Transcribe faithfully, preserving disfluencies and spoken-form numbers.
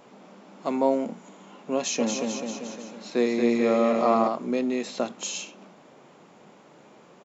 Among Russians, there are many such.